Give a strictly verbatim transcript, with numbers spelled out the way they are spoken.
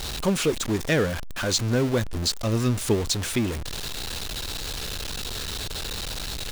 Conflict with error has no weapons other than thought and feeling.